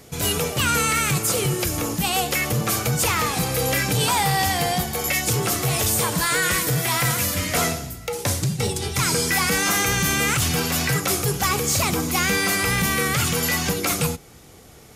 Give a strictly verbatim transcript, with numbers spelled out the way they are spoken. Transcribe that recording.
Chandra